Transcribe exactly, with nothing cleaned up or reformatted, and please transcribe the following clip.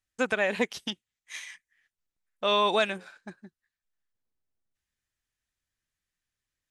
a traer aquí. O bueno,